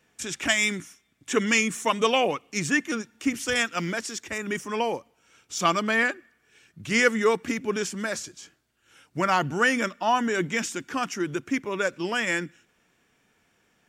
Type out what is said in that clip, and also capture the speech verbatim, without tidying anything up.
This came to me from the Lord. Ezekiel keeps saying a message came to me from the Lord. Son of man, give your people this message. When I bring an army against the country, the people of that land